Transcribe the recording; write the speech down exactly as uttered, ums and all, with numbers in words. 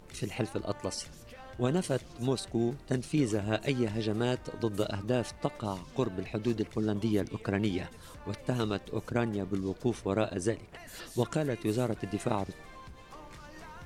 في الحلف الأطلسي، ونفت موسكو تنفيذها أي هجمات ضد أهداف تقع قرب الحدود البولندية الأوكرانية، واتهمت أوكرانيا بالوقوف وراء ذلك. وقالت وزارة الدفاع